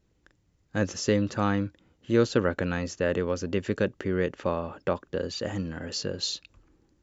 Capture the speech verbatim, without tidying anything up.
at the same time he also recognised that IT was A difficult period for doctors and nurses